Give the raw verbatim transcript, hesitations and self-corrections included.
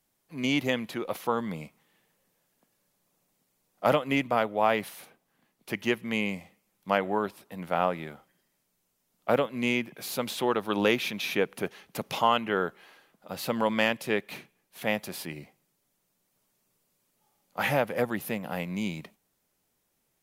need him to affirm me. I don't need my wife to give me my worth and value. I don't need some sort of relationship to, to ponder uh, some romantic fantasy. I have everything I need